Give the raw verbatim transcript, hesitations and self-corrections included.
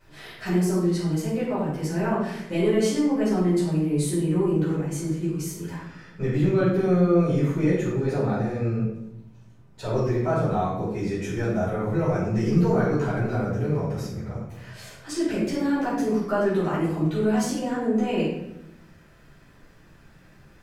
가능성들이 전혀 생길 것 같아서요. 내년에 신흥국에서는 저희는 일 순위로 인도를 말씀드리고 있습니다. 네, 미중 갈등 이후에 중국에서 많은 자원들이 빠져나왔고 이제 주변 나라로 흘러갔는데 인도 말고 다른 나라들은 어떻습니까? 사실 베트남 같은 국가들도 많이 검토를 하시긴 하는데